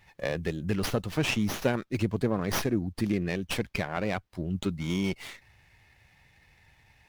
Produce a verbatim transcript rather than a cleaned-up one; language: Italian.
eh, del, dello Stato fascista e che potevano essere utili nel cercare appunto di